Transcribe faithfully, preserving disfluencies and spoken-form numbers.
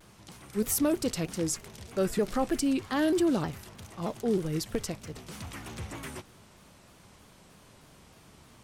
With smoke detectors, both your property and your life are always protected.